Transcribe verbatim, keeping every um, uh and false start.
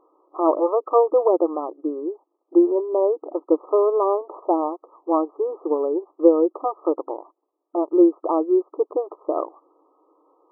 However cold the weather might be, the inmate of the fur-lined sack was usually very comfortable. At least I used to think so.